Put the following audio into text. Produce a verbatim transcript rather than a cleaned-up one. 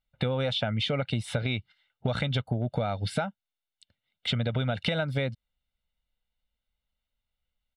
תיאוריה שהמשעול הקיסרי הוא אכן ג'קורוקו הארוסה. כשמדברים על קלנבד,